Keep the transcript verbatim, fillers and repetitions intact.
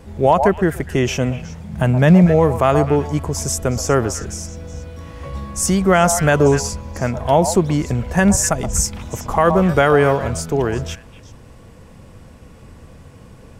water purification, and many more valuable ecosystem services. Seagrass meadows can also be intense sites of carbon burial and storage,